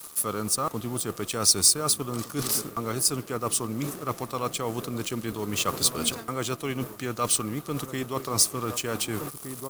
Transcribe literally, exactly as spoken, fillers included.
diferența, contribuție pe C A S S, astfel încât angajații să nu pierdă absolut nimic raportat la ce au avut în decembrie două mii șaptesprezece. Angajatorii nu pierd absolut nimic pentru că ei doar transferă ceea ce